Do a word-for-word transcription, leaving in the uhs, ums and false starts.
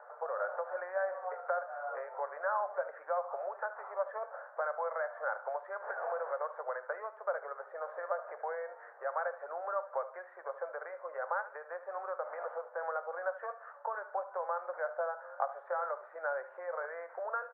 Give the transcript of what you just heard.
por hora. Entonces la idea es estar eh, coordinados, planificados con mucha anticipación para poder reaccionar. Como siempre, el número catorce cuarenta y ocho para que los vecinos sepan que pueden llamar a ese número, cualquier situación de riesgo, llamar. Desde ese número también nosotros tenemos la coordinación con el puesto de mando que va a estar asociado a la oficina de G R D comunal.